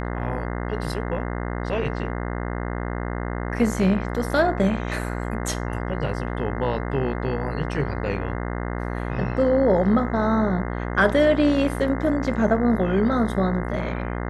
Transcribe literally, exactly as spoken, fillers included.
아, 편지 쓸 거야? 써야겠지? 그지. 또 써야 돼. 아, 편지 안 쓰면 또 엄마 또 또 한 일주일 간다 이거. 아, 또 엄마가 아들이 쓴 편지 받아보는 거 얼마나 좋아하는데.